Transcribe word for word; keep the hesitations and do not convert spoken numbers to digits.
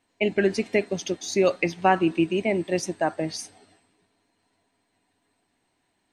El projecte de construcció es va dividir en tres etapes.